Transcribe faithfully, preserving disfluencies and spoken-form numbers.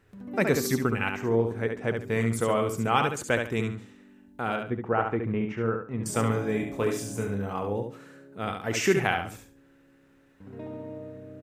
like a supernatural type of thing. So I was not expecting uh, the graphic nature in some of the places in the novel. Uh, I should have.